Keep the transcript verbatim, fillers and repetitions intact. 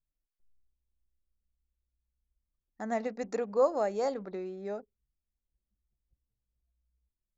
Она любит другого, а я люблю ее.